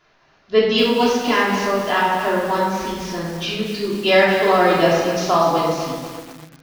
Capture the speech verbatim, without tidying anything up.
The deal was cancelled after one season due to Air Florida's insolvency.